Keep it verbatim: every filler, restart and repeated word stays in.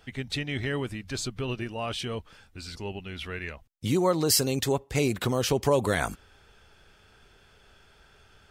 We continue here with the Disability Law Show. This is Global News Radio. You are listening to a paid commercial program.